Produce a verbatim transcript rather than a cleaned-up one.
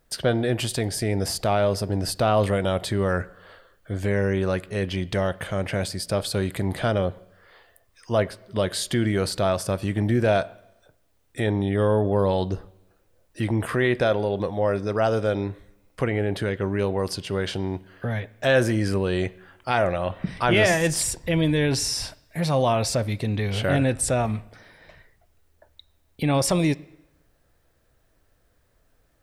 It's been interesting seeing the styles. I mean, the styles right now too are very like edgy, dark, contrasty stuff. So you can kind of like like studio style stuff. You can do that in your world. You can create that a little bit more rather than putting it into like a real world situation right as easily. I don't know. I'm yeah, just... it's. I mean, there's there's a lot of stuff you can do, sure. and it's um. You know, some of these.